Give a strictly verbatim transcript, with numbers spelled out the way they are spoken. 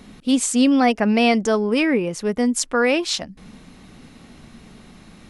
He seemed like a man delirious with inspiration.